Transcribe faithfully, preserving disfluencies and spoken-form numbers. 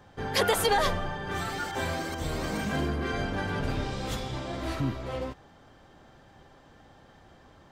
私は